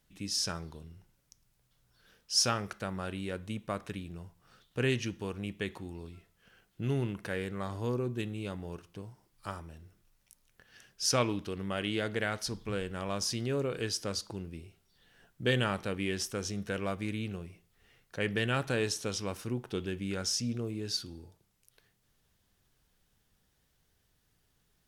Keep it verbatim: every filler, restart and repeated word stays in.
sangon. Sancta Maria, di Patrino, pregiu por ni peculoj, nun cae en la horo de nia morto. Amen. Saluton Maria, grazo plena, la Signoro estas cun vi. Benata vi estas inter la virinoj, cae benata estas la fructo de via sino Iesuo.